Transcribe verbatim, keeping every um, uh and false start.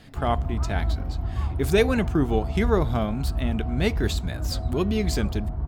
property taxes. If they win approval, Hero Homes and Makersmiths will be exempted